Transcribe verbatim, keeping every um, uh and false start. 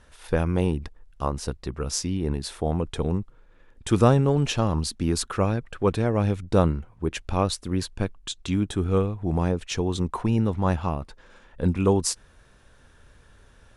"Fair maid," answered de Bracy in his former tone, "to thine own charms be ascribed whate'er I have done which passed the respect due to her whom I have chosen queen of my heart, and loadst